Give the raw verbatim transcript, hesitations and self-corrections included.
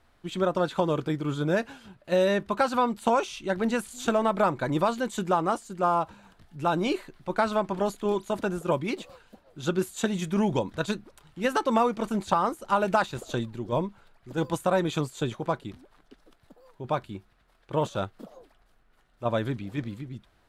Musimy ratować honor tej drużyny. E, pokażę wam coś, jak będzie strzelona bramka. Nieważne czy dla nas, czy dla, dla nich. Pokażę wam po prostu, co wtedy zrobić, żeby strzelić drugą. Znaczy, jest na to mały procent szans, ale da się strzelić drugą. Dlatego postarajmy się strzelić. Chłopaki. Chłopaki. Proszę. Dawaj, wybij, wybij, wybij.